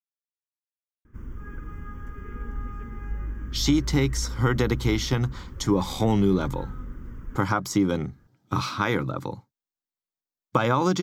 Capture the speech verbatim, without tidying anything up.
She takes her dedication to a whole new level, perhaps even a higher level. Biology